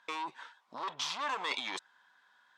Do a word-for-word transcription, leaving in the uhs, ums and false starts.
a legitimate use.